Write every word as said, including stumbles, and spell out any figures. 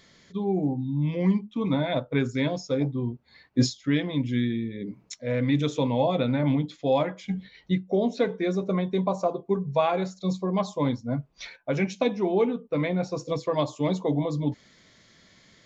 muito, né, a presença aí do streaming de é, mídia sonora, né, muito forte, e com certeza também tem passado por várias transformações, né? A gente está de olho também nessas transformações, com algumas mudanças